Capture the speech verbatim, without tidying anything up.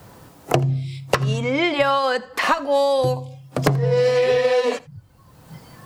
밀려 타고